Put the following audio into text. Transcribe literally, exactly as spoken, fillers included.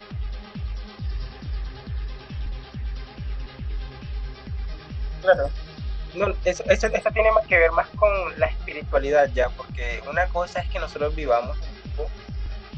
Claro. No, eso, eso, eso tiene más que ver más con la espiritualidad ya, porque una cosa es que nosotros vivamos